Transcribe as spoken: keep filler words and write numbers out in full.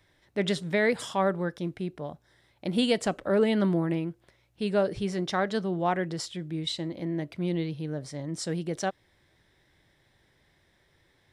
They're just very hardworking people. And he gets up early in the morning. He go, he's in charge of the water distribution in the community he lives in. So he gets up.